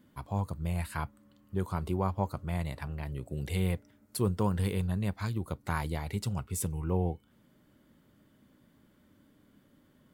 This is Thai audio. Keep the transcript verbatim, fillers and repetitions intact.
พ่อกับแม่ครับด้วยความที่ว่าพ่อกับแม่เนี่ยทำงานอยู่กรุงเทพส่วนตัวของเธอเองนั้นเนี่ยพักอยู่กับตายายที่จังหวัดพิษณุโลก